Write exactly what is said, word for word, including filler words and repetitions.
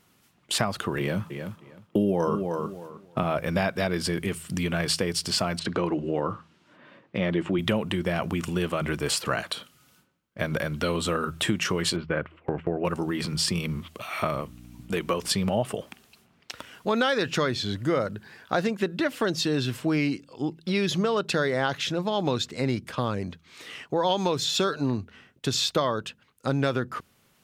South Korea, or, or uh, and that that is if the United States decides to go to war, and if we don't do that, we live under this threat, and and those are two choices that, for for whatever reason, seem uh, they both seem awful. Well, neither choice is good. I think the difference is if we use military action of almost any kind, we're almost certain to start another